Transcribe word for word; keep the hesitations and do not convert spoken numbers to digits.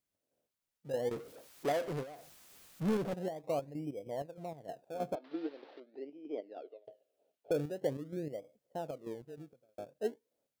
เลยแล้วเห็นว่ายิ่งทรัพยากรมันเหลือน้อยมากๆอ่ะเพราะว่าซอมบี้มันคุมพื้นที่เสี่ยงใหญ่จังคนก็จะไม่ยิ่งเนี่ยถ้ากับเองเพื่อที่จะเอ้ย